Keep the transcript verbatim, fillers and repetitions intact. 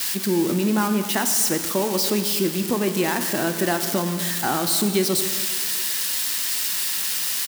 Je tu minimálne časť svedkov vo svojich výpovediach, teda v tom súde zo